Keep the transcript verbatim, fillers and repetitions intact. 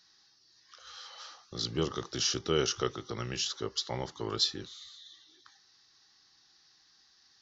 сбер как ты считаешь как экономическая обстановка в россии